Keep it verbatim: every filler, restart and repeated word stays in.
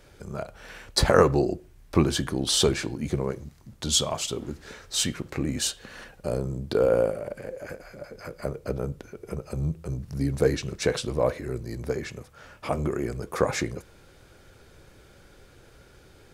In that terrible political, social, economic disaster with secret police and, uh, and, and, and, and, and the invasion of Czechoslovakia and the invasion of Hungary and the crushing of